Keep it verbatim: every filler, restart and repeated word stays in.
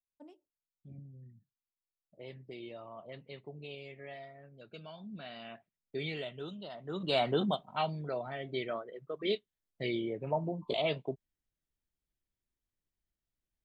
luôn ấy. Ừm, em thì ờ, em em cũng nghe ra những cái món mà kiểu như là nướng gà nướng gà nướng mật ong đồ hay là gì rồi thì em có biết. Thì cái món bún chả em cũng